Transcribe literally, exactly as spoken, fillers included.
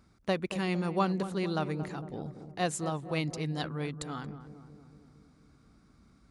They became a wonderfully loving couple, as love went in that rude time.